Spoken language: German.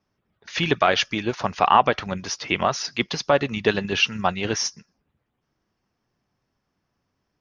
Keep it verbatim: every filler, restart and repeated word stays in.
Viele Beispiele von Verarbeitungen des Themas gibt es bei den niederländischen Manieristen.